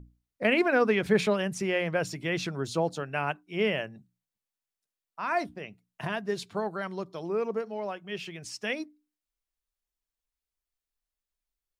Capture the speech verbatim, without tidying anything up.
And even though the official N C A A investigation results are not in, I think had this program looked a little bit more like Michigan State,